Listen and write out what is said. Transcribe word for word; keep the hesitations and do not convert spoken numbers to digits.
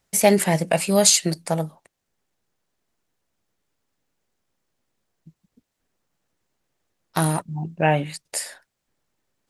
بس يعني فهتبقى في وش من الطلبة. اه برايفت.